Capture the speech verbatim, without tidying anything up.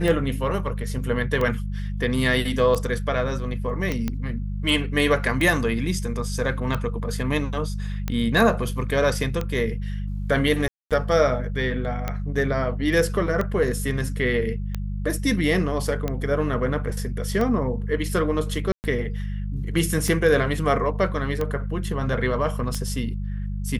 el uniforme porque simplemente, bueno, tenía ahí dos, tres paradas de uniforme y me, me- me iba cambiando y listo. Entonces era como una preocupación menos. Y nada, pues porque ahora siento que también en esta etapa de la, de la vida escolar, pues tienes que vestir bien, ¿no? O sea, como que dar una buena presentación. O he visto algunos chicos que visten siempre de la misma ropa, con la misma capucha y van de arriba abajo. No sé si, si